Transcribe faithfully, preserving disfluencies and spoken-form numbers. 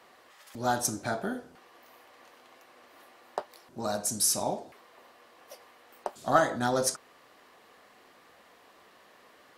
We'll add some pepper. We'll add some salt. All right, now let's